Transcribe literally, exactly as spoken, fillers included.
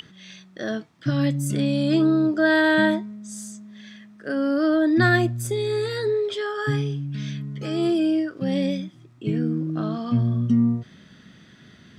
The parting glass, good night and joy be with you all.